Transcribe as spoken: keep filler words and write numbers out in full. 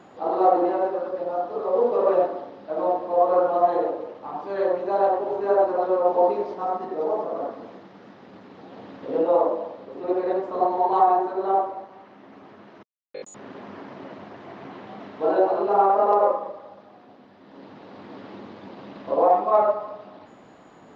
আল্লাহ দুনিয়াতে যতকে নাস্ত কবুল করবেন এবং কবরের পরে আসলে মিজানে পৌঁছার জন্য অধিক শান্তির ব্যবস্থা রাখবেন। এজন্য রাসূল করিম সাল্লাল্লাহু আলাইহি ওয়াসাল্লাম বলেন আল্লাহ তাআলা রহমত